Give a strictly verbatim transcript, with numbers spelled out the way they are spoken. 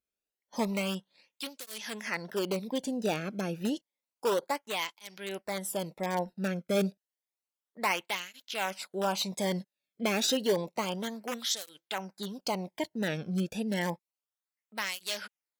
Hôm nay, chúng tôi hân hạnh gửi đến quý thính giả bài viết của tác giả Andrew Benson Brown mang tên Đại tá George Washington đã sử dụng tài năng quân sự trong chiến tranh cách mạng như thế nào. Bài do